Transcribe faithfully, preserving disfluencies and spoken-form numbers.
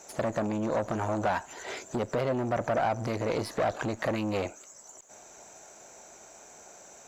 इस तरह का मेन्यू ओपन होगा। ये पहले नंबर पर आप देख रहे हैं, इस पे आप क्लिक करेंगे।